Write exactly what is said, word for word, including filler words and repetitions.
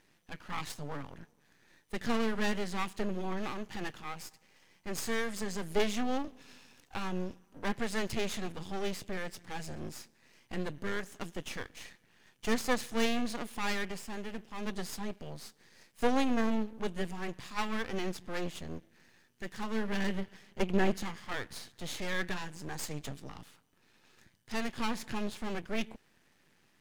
across the world. The color red is often worn on Pentecost and serves as a visual um, representation of the Holy Spirit's presence and the birth of the church. Just as flames of fire descended upon the disciples, filling them with divine power and inspiration, the color red ignites our hearts to share God's message of love. Pentecost comes from a Greek